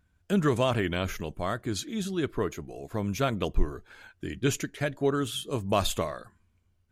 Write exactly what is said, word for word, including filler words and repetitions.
Indravati National Park is easily approachable from Jagdalpur, the district headquarters of Bastar.